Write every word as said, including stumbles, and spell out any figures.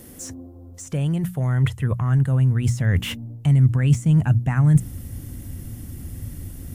staying informed through ongoing research, and embracing a balanced